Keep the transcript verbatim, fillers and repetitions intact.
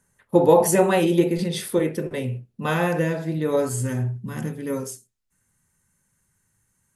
Robox é uma ilha que a gente foi também. Maravilhosa, maravilhosa.